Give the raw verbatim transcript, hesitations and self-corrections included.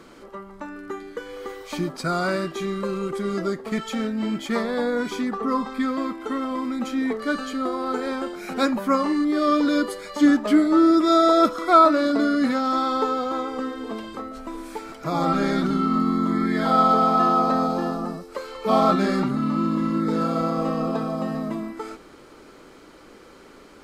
She tied you to the kitchen chair, she broke your crown and she cut your hair, and from your lips she drew the hallelujah. Hallelujah, hallelujah.